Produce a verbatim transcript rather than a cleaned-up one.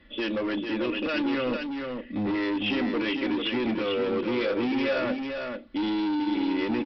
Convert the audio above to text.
noventa y dos años, eh, siempre creciendo día a día, y en